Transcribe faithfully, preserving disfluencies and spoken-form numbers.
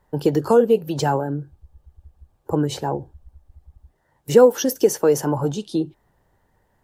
kiedykolwiek widziałem, pomyślał. Wziął wszystkie swoje samochodziki